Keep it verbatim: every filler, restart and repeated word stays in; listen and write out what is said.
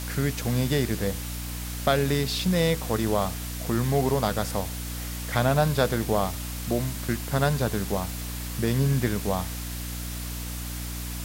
그 종에게 이르되 빨리 시내의 거리와 골목으로 나가서 가난한 자들과 몸 불편한 자들과 맹인들과